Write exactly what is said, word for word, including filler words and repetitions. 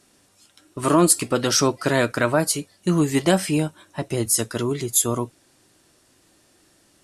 Вронский подошел к краю кровати и, увидав ее, опять закрыл лицо руками.